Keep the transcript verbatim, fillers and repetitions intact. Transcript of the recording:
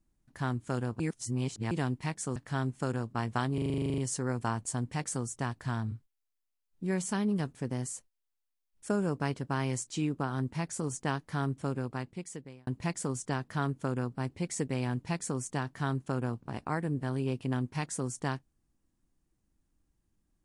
Com photo on Pexels. Com photo by Vanya Surovats on Pexels dot com. You're signing up for this. Photo by Tobias Giuba on Pexels dot com. Photo by Pixabay on Pexels dot com. Photo by Pixabay on Pexels dot com. Photo by Artem Belyakin on Pexels dot com.